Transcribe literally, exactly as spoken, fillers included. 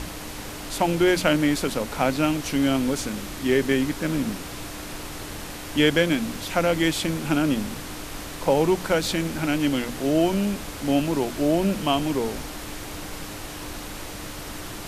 성도의 삶에 있어서 가장 중요한 것은 예배이기 때문입니다. 예배는 살아계신 하나님, 거룩하신 하나님을 온 몸으로 온 마음으로